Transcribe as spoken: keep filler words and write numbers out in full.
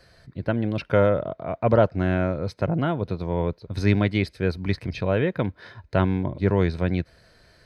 И там немножко обратная сторона вот этого вот взаимодействия с близким человеком. Там герой звонит